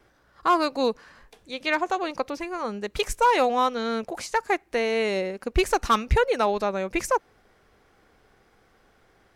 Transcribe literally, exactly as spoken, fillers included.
아 그리고 얘기를 하다 보니까 또 생각나는데 픽사 영화는 꼭 시작할 때 그 픽사 단편이 나오잖아요. 픽사